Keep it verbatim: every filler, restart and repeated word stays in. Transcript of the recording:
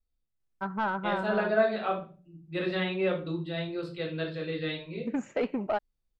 हाँ हाँ ऐसा लग हाँ। रहा कि अब गिर जाएँगे, अब डूब जाएँगे, उसके अंदर चले जाएँगे। सही बात।